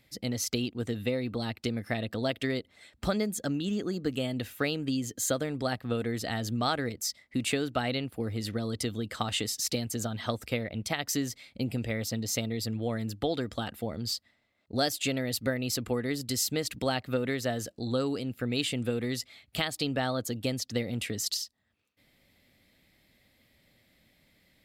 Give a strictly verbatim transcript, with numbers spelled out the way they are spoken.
In a state with a very black Democratic electorate, pundits immediately began to frame these Southern black voters as moderates who chose Biden for his relatively cautious stances on healthcare and taxes in comparison to Sanders and Warren's bolder platforms. Less generous Bernie supporters dismissed black voters as low-information voters, casting ballots against their interests.